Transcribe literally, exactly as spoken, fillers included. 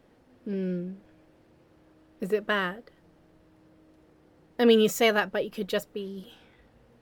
Hmm. Is it bad? I mean, you say that, but you could just be